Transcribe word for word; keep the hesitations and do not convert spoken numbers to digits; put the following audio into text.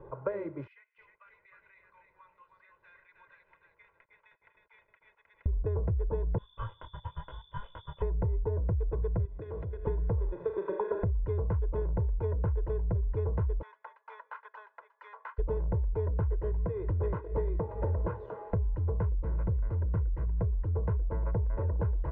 A baby shake your body bien rico cuando sienta el ritmo del